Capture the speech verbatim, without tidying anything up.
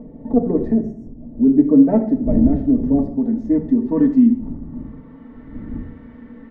A couple of tests will be conducted by National Transport and Safety Authority